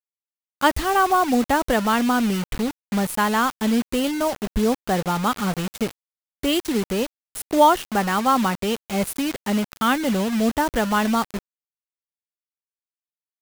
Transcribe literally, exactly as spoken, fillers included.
અથાણાંમાં મોટા પ્રમાણમાં મીઠું, મસાલા અને તેલનો ઉપયોગ કરવામાં આવે છે. તે જ રીતે સ્ક્વોશ બનાવવા માટે એસિડ અને ખાંડનો મોટા પ્રમાણમાં